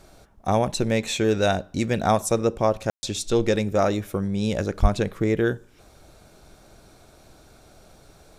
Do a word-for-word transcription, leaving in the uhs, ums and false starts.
I want to make sure that even outside of the podcast, you're still getting value from me as a content creator.